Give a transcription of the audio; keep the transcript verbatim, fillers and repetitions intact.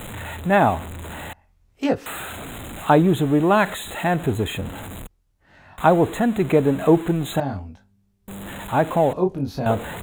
Now, if I use a relaxed hand position, I will tend to get an open sound. I call open sound